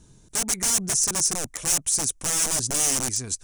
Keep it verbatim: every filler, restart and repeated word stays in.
Bobby Gobb, the citizen, claps his paw on his knee and he says,